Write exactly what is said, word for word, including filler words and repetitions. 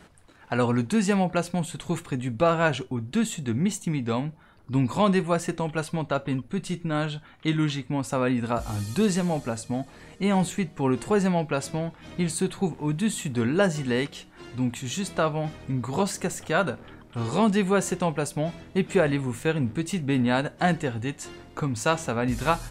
Alors le deuxième emplacement se trouve près du barrage au-dessus de Misty Meadow. Donc rendez-vous à cet emplacement, tapez une petite nage et logiquement ça validera un deuxième emplacement. Et ensuite pour le troisième emplacement, il se trouve au-dessus de Lazy Lake, donc juste avant une grosse cascade. Rendez-vous à cet emplacement et puis allez vous faire une petite baignade interdite. Comme ça, ça validera